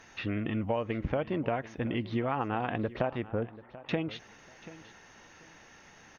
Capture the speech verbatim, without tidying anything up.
involving thirteen ducks, an iguana, and a platypus changed